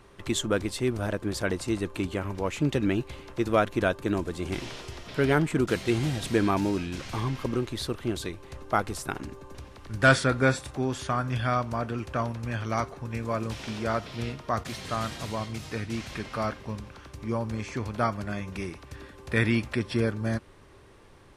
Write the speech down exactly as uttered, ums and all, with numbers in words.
की सुबह के छः, भारत में साढ़े छः, जबकि यहाँ वाशिंगटन में इतवार की रात के नौ बजे हैं। प्रोग्राम शुरू करते हैं हस्बे मामूल अहम खबरों की सुर्खियों से। पाकिस्तान दस अगस्त को सानिहा मॉडल टाउन में हलाक होने वालों की याद में पाकिस्तान अवामी तहरीक के कारकुन यौम शुहदा मनाएंगे। तहरीक के चेयरमैन